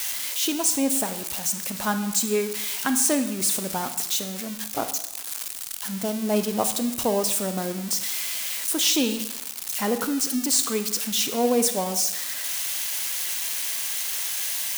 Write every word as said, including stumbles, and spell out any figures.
She must be a very pleasant companion to you, and so useful about the children, but... And then Lady Lufton paused for a moment, for she, eloquent and discreet, and she always was,